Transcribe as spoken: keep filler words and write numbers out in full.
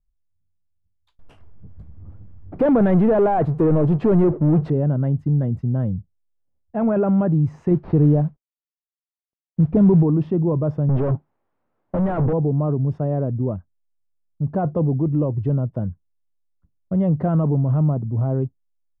Kemgbe Nigeria laghachitere n'ọchịchị onye kwuo uche ya na nineteen ninety-nine, enweela mmadụ ise chịrị ya. Nke mbụ bụ Olusegun Obasanjo, onye abụọ bụ Umaru Musa Yar'Adua, nke atọ bụ Goodluck Jonathan, onye nke anọ bụ Muhammadu Buhari.